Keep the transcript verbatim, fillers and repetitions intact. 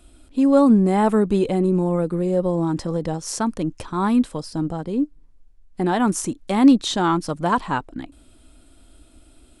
He will never be any more agreeable until he does something kind for somebody, and I don't see any chance of that happening.